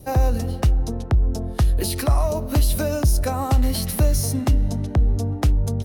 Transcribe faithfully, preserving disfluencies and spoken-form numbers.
ehrlich, ich glaub, ich will's gar nicht wissen.